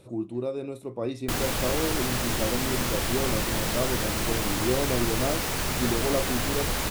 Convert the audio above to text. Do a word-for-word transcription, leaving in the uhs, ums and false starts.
cultura de nuestro país siempre ha estado implicada en mi educación, al fin y al cabo, tanto con el idioma y demás, y luego la cultura